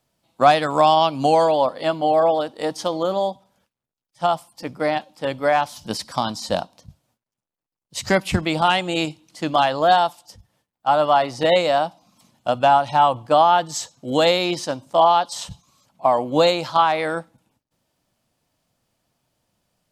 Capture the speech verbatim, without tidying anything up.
right or wrong, moral or immoral. It, it's a little tough to, gra- to grasp this concept. The scripture behind me to my left out of Isaiah about how God's ways and thoughts are way higher